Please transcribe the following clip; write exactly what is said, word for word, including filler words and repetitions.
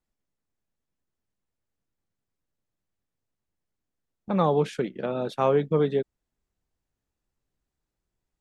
না না, অবশ্যই আহ স্বাভাবিকভাবে যে